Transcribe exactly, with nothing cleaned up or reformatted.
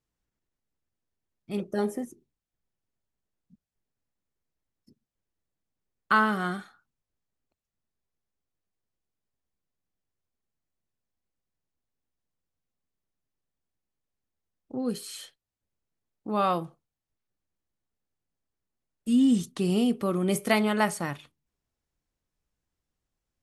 Entonces, ah, uy, wow. ¿Y qué? Por un extraño al azar.